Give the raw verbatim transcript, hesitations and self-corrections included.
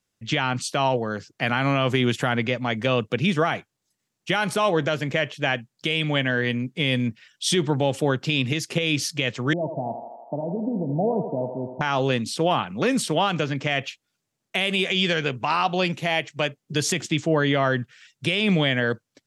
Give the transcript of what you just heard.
John Stallworth, and I don't know if he was trying to get my goat, but he's right. John Stallworth doesn't catch that game winner in, in Super Bowl fourteen. His case gets real tough, but I think even more so for pal Lynn Swann. Lynn Swann doesn't catch any, either the bobbling catch, but the sixty-four yard game winner.